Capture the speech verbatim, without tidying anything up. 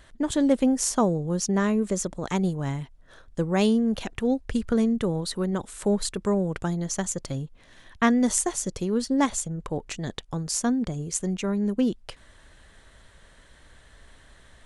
Not a living soul was now visible anywhere. The rain kept all people indoors who were not forced abroad by necessity, and necessity was less importunate on Sundays than during the week.